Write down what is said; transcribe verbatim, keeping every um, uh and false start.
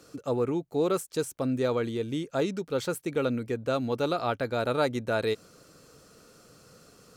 ಅವರು chorus chess ಪಂದ್ಯಾವಳಿಯಲ್ಲಿ ಐದು ಪ್ರಶಸ್ತಿಗಳನ್ನು ಗೆದ್ದ ಮೊದಲ ಆಟಗಾರರಾಗಿದ್ದಾರೆ.